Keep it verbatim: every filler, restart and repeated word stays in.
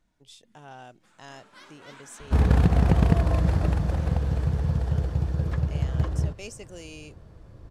uh, at the embassy. And so basically